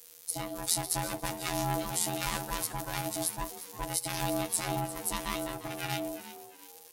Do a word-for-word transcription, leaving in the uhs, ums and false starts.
Цельно всецело поддерживали усилия японского правительства по достижению целей национального примирения.